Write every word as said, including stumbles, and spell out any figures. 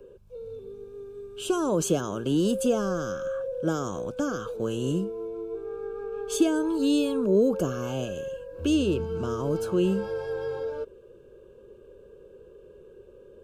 少小离家老大回，乡音无改鬓毛衰。